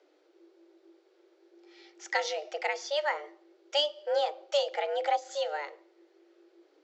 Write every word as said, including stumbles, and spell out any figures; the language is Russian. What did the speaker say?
Скажи, ты красивая? Ты? Нет, ты некрасивая.